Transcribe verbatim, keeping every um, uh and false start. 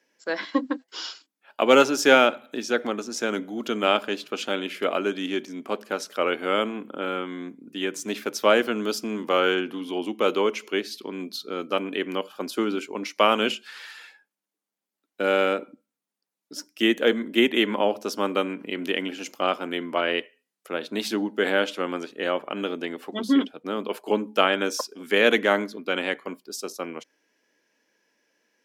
Aber das ist ja, ich sag mal, das ist ja eine gute Nachricht wahrscheinlich für alle, die hier diesen Podcast gerade hören, ähm, die jetzt nicht verzweifeln müssen, weil du so super Deutsch sprichst und äh, dann eben noch Französisch und Spanisch. Äh, es geht, geht eben auch, dass man dann eben die englische Sprache nebenbei vielleicht nicht so gut beherrscht, weil man sich eher auf andere Dinge fokussiert mhm. hat. Ne? Und aufgrund deines Werdegangs und deiner Herkunft ist das dann wahrscheinlich